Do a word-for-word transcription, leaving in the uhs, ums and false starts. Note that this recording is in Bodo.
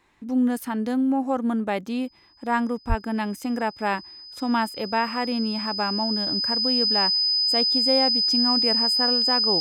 बुंनो सान्दों महर मोनबादि रां रूपा गोनां सेंग्राफ्रा समाज एबा हारिनि हाबा मावनो ओंखारबोयोब्ला जायखि जाया बिथिङाव देरहासाल जागौ.